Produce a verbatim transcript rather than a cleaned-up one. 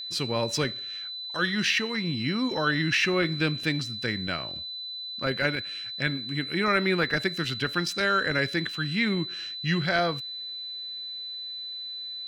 So, well, it's like, are you showing you, or are you showing them things that they know? Like, I, and you know, you know what I mean? Like, I think there's a difference there. And I think for you, you have